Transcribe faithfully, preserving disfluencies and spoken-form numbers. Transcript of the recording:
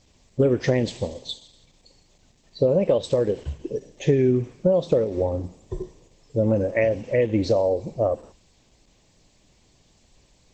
liver transplants. So I think I'll start at two, then I'll start at one. I'm going to add, add these all up.